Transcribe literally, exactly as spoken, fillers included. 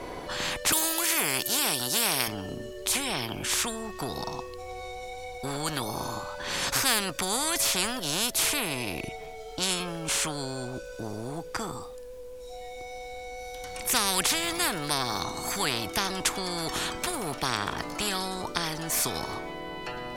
终日宴宴倦蔬果，吾挪恨薄情一去，因书无个。早知嫩么悔当初，不把雕鞍锁。